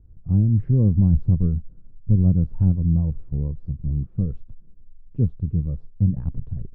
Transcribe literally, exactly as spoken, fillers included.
I am sure of my supper, but let us have a mouthful of something first, just to give us an appetite."